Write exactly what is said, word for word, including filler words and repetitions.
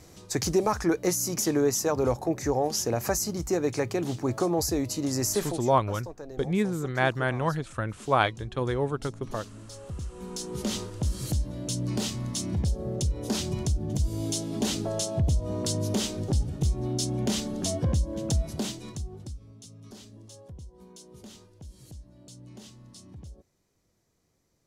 Ce qui démarque le S X et le S R de leur concurrence, c'est la facilité avec laquelle vous pouvez commencer à utiliser ces fonctions instantanément. This was a long one, but neither the madman nor his friend flagged until they overtook the park.